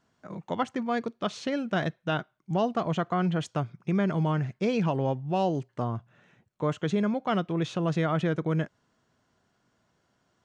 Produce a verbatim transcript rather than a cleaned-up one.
kovasti vaikuttaa siltä, että valtaosa kansasta nimenomaan ei halua valtaa, koska siinä mukana tulisi sellaisia asioita kuin